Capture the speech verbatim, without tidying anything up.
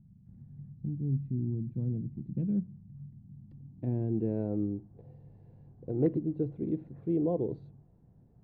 I'm going to join everything together and um, make it into three three models.